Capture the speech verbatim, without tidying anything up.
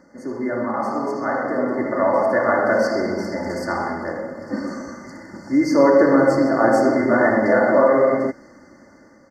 sowie am maßlosalte und Gebrauch der Alltagsgegenstände sammelte. Wie sollte man sich also über ein Werk orientieren?